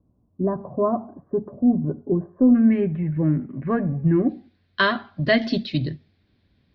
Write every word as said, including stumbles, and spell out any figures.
La croix se trouve au sommet du mont Vodno, à d'altitude.